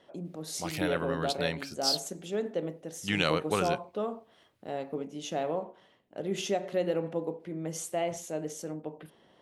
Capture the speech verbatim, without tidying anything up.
Why can't I never impossibile remember da his name? Because realizzare, è it's semplicemente mettersi you un know it. poco What is it? sotto, eh, come ti dicevo, riuscire a credere un poco più in me stessa, ad essere un po' più